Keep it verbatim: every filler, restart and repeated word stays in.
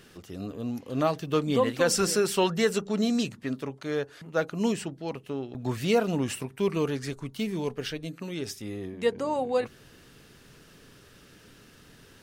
În, în, în alte domenii, Domnul adică să se soldeze cu nimic, pentru că dacă nu-i suportul guvernului, structurilor executive, ori președintele nu este... De două ori